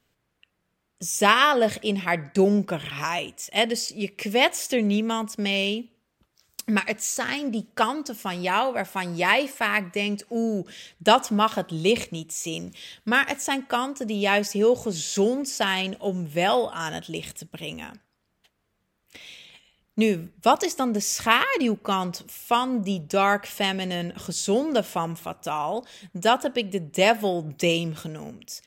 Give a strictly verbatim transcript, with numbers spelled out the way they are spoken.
zalig in haar donkerheid. Hè? Dus je kwetst er niemand mee. Maar het zijn die kanten van jou waarvan jij vaak denkt, oeh, dat mag het licht niet zien. Maar het zijn kanten die juist heel gezond zijn om wel aan het licht te brengen. Nu, wat is dan de schaduwkant van die dark feminine gezonde femme fatale? Dat heb ik de devil dame genoemd.